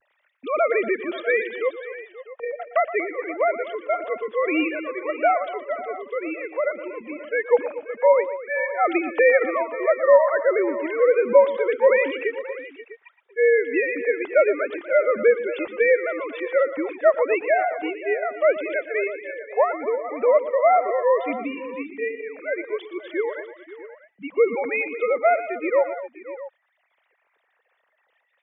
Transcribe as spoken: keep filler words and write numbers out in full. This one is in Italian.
Non avete più senso? Infatti che non riguarda soltanto Totorina, non riguardava soltanto Totorina e quarantuno pizze, e comunque poi all'interno la cronaca, le ultime ore del boss e le polemiche. E viene intervistato il magistrato Alberto Cisterna, non ci sarà più un capo dei gatti, e a pagina tre, quando andò a trovarlo Rosy Bindi, e una ricostruzione di quel momento da parte di Roma.